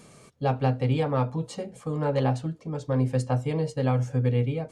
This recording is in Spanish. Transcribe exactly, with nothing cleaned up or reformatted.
La platería mapuche fue una de las últimas manifestaciones de la orfebrería